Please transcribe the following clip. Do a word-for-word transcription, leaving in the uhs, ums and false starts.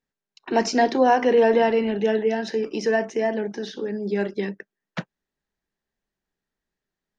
Matxinatuak herrialdearen erdialdean isolatzea lortu zuen Georgiak.